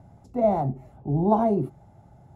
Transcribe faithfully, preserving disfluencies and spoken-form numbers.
stand life